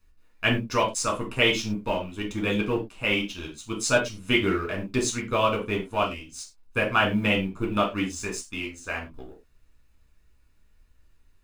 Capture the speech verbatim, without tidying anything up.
and dropped suffocation bombs into their little cages with such vigor and disregard of their volleys that my men could not resist the example.